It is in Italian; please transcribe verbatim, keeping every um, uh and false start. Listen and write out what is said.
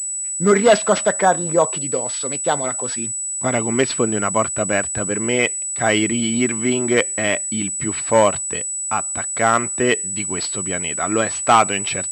non riesco a staccargli gli occhi di dosso, mettiamola così. Guarda, con me sfondi una porta aperta. Per me Kyrie Irving è il più forte attaccante di questo pianeta, lo è stato in certi